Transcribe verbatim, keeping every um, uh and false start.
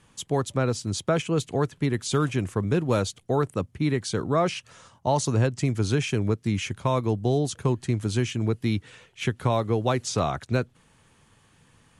sports medicine specialist, orthopedic surgeon from Midwest Orthopedics at Rush, also the head team physician with the Chicago Bulls, co-team physician with the Chicago White Sox. Net